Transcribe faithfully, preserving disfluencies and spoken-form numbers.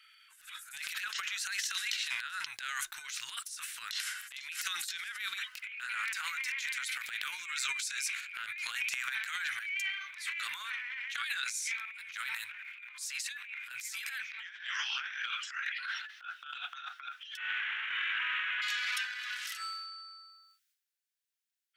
They can help reduce isolation and are, of course, lots of fun. They meet on Zoom every week, and our talented tutors provide all the resources and plenty of encouragement. So come on, join us, and join in. See you soon, and see you then. You're all right, that's right.